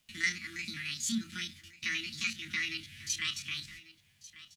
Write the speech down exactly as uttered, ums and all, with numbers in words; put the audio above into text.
Diamond, diamond, diamond, diamond, scratch, scratch.